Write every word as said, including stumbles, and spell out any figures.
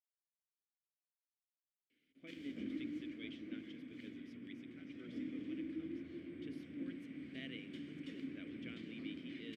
Quite an interesting situation, not just because of some recent controversy, but when it comes to sports betting. Let's get into that with John Levy. He is